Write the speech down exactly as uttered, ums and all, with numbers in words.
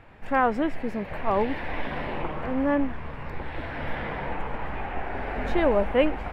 trousers because I'm cold, and then chill, I think.